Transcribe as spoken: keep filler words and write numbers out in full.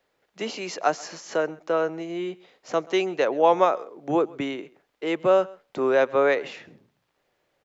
This is a certainly something that Walmart would be able to leverage